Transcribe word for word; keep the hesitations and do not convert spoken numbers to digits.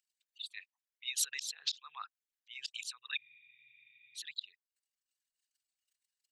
İşte bir insana istersin ama bir insanlara ki